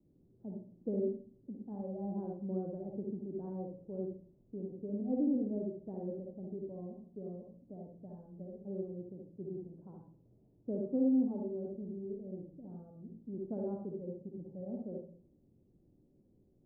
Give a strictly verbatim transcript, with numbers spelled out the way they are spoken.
there's, I, I have more of an efficiency bias towards the industry. I mean, everybody knows it's better, but some people feel that um, there are other ways of reducing costs. So certainly having O T D is, um, you start off with very cheap material, so